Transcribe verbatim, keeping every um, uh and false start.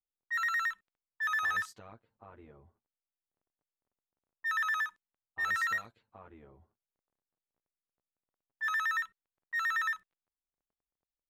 iStock Audio. iStock Audio.